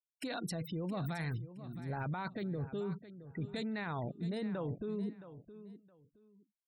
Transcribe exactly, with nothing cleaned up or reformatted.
kiệm, trái phiếu và vàng là ba kênh đầu tư. Thì kênh nào nên đầu tư